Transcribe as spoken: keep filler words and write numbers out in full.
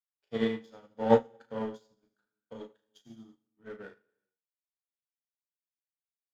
caves on both coasts of the Cook two River.